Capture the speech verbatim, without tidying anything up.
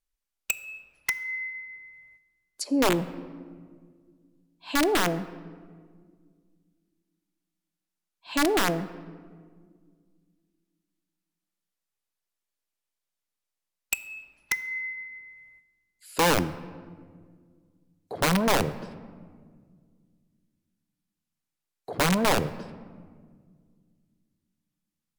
Two. Hair. Hair. Three. Quiet. Quiet.